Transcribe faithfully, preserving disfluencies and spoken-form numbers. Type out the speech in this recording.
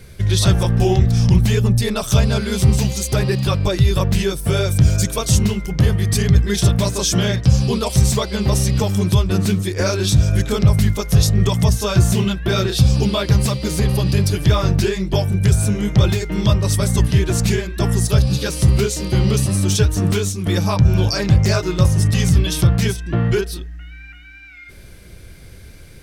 Einfach Punkt. Und während ihr nach einer Lösung sucht, ist dein Date grad bei ihrer B F F. Sie quatschen und probieren wie Tee mit Milch statt Wasser schmeckt. Und auch sie strugglen, was sie kochen sollen, denn sind wir ehrlich. Wir können auf viel verzichten, doch Wasser ist unentbehrlich. Und mal ganz abgesehen von den trivialen Dingen, brauchen wir's zum Überleben, Mann, das weiß doch jedes Kind. Doch es reicht nicht erst zu wissen, wir müssen's zu schätzen wissen. Wir haben nur eine Erde, lass uns diese nicht vergiften, bitte.